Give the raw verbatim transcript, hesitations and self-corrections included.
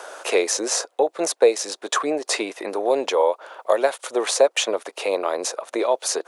cases, open spaces between the teeth in the one jaw are left for the reception of the canines of the opposite